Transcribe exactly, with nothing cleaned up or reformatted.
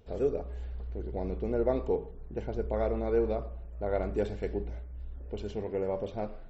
esta deuda, porque cuando tú en el banco dejas de pagar una deuda, la garantía se ejecuta. Pues eso es lo que le va a pasar